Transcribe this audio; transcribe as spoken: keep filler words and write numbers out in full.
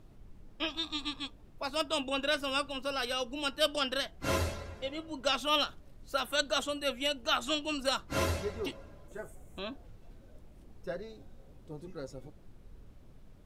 Façon ton bon dresse, on va comme ça là, il y a augmenté bon dresse. Et puis pour garçon là, ça fait garçon devient garçon comme ça. Chef, hein? Tu as dit ton truc là, ça fait.